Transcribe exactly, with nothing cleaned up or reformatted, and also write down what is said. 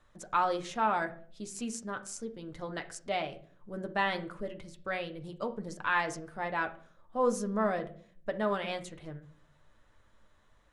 As Ali Shar, he ceased not sleeping till next day, when the bang quitted his brain, and he opened his eyes and cried out, "O Zumurrud!" but no one answered him.